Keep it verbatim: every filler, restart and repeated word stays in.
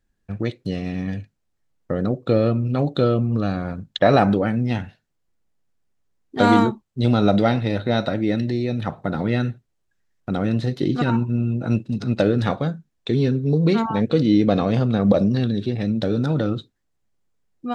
quét nhà, rồi nấu cơm. Nấu cơm là cả làm đồ ăn nha. Tại vì lúc, Ờ. nhưng mà làm đồ ăn thì thật ra tại vì anh đi anh học bà nội anh, bà nội anh sẽ chỉ Ờ. cho anh anh anh tự anh học á, kiểu như anh muốn Ờ. biết, bạn có gì bà nội hôm nào bệnh hay là gì kia thì anh tự nấu được.